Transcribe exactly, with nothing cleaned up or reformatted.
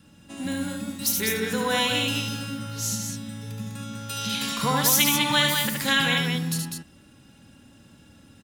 Moves through the waves, coursing with the current.